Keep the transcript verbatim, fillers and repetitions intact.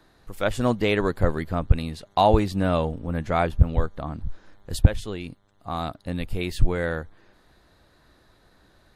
Professional data recovery companies always know when a drive's been worked on, especially uh, in a case where